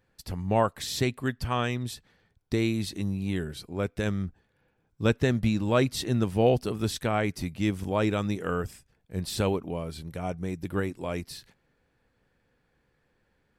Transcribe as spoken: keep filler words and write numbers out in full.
to mark sacred times, days, and years. Let them, let them be lights in the vault of the sky to give light on the earth. And so it was. And God made the great lights.